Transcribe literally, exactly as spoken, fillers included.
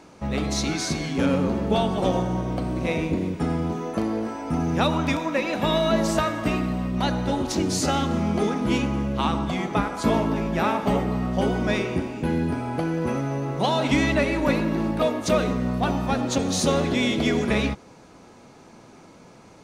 你似是陽光空氣，有了你開心啲，乜都稱心滿意，鹹魚白菜也好好味。我與你永共聚，分分鐘需要你。